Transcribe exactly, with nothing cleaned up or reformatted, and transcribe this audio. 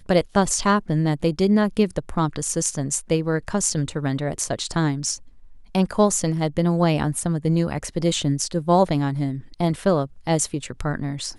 but it thus happened that they did not give the prompt assistance they were accustomed to render at such times. And Coulson had been away on some of the new expeditions devolving on him and Philip as future partners.